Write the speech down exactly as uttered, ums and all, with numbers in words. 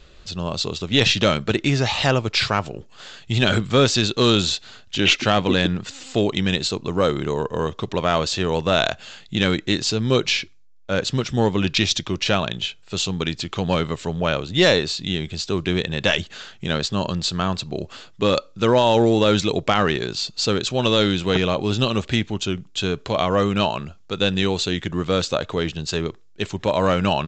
and all that sort of stuff. Yes, you don't, but it is a hell of a travel, you know, versus us just traveling forty minutes up the road or, or a couple of hours here or there. You know, it's a much uh, it's much more of a logistical challenge for somebody to come over from Wales. Yeah, it's, you know, you can still do it in a day. You know, it's not unsurmountable, but there are all those little barriers. So it's one of those where you're like, well, there's not enough people to to put our own on, but then they also, you could reverse that equation and say, but if we put our own on,